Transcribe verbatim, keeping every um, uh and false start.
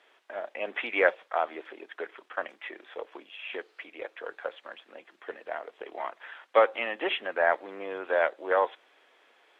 Uh, and P D F, obviously, it's good for printing, too. So if we ship P D F to our customers, and they can print it out if they want. But in addition to that, we knew that we also